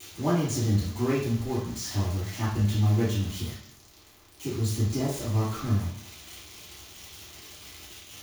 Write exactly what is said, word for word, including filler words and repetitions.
One incident of great importance, however, happened to my regiment here. It was the death of our colonel.